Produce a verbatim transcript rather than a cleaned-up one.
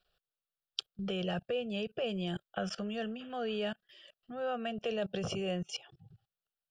De la Peña y Peña asumió el mismo día nuevamente la presidencia.